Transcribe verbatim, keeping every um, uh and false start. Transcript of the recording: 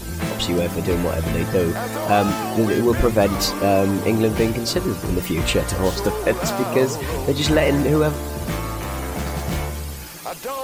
obviously where they're doing whatever they do, um, it will prevent um, England being considered in the future to host events because they're just letting whoever